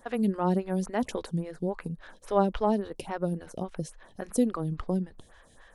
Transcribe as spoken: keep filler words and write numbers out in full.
Having and riding are as natural to me as walking, so I applied at a cab owner's office, and soon got employment.